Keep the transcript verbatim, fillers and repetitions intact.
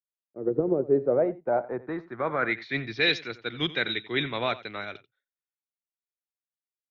Aga samas ei saa väita, et Eesti Vabariik sündis eestlastel luterliku ilmavaate najal.